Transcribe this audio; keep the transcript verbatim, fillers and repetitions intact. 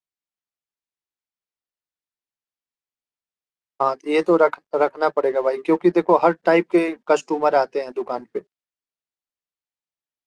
हाँ, ये तो रख रखना पड़ेगा भाई, क्योंकि देखो हर टाइप के कस्टमर आते हैं दुकान पे।